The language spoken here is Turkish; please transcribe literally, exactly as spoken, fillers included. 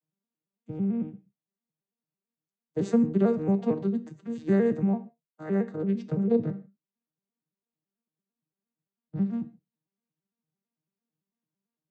Hmm. Eşim biraz motorda bir tık rüzgar yedim o. Alakalı bir kitabıyla da. Hı hı.